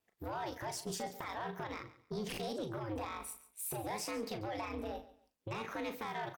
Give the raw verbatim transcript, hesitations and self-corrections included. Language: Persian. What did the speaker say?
وای کاش میشد فرار کنم. این خیلی گنده است. صداشم که بلنده. نکنه فرار